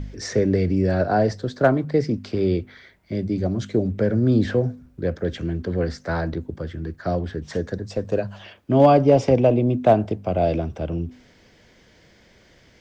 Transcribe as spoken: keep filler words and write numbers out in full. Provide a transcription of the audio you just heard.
celeridad a estos trámites y que eh, digamos que un permiso de aprovechamiento forestal, de ocupación de cauce, etcétera, etcétera, no vaya a ser la limitante para adelantar un